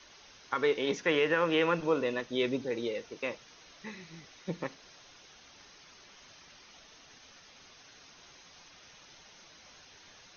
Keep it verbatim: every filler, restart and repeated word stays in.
अबे इसका ये जवाब ये मत बोल देना कि ये भी घड़ी है, ठीक है।